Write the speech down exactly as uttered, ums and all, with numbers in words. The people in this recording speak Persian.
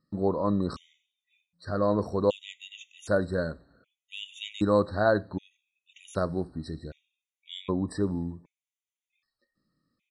قرآن میخواد، کلام خدا سر کرد، را ترک گفت، تصوف پیشه کرد. به او چه بود؟